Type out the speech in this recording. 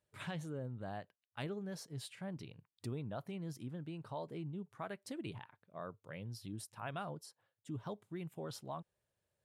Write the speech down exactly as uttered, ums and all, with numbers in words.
Surprise then that idleness is trending. Doing nothing is even being called a new productivity hack. Our brains use timeouts to help reinforce long